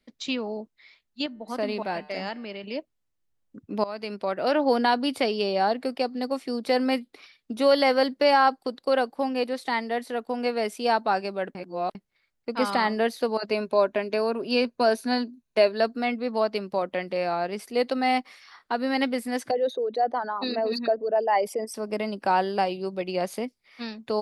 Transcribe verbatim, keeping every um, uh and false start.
अच्छी हो। ये बहुत सही इंपॉर्टेंट बात है है। यार मेरे लिए। बहुत इम्पोर्टेंट और होना भी चाहिए यार, क्योंकि अपने को फ्यूचर में जो लेवल पे आप खुद को रखोगे, जो स्टैंडर्ड्स रखोगे, वैसे ही आप आगे बढ़ पाएंगे। क्योंकि हाँ। स्टैंडर्ड्स तो बहुत इम्पोर्टेंट है, और ये पर्सनल डेवलपमेंट भी बहुत इम्पोर्टेंट है यार। इसलिए तो मैं अभी मैंने बिजनेस का जो सोचा था ना, हम्म मैं हम्म उसका पूरा लाइसेंस वगैरह निकाल लाई हूँ बढ़िया से। हम्म तो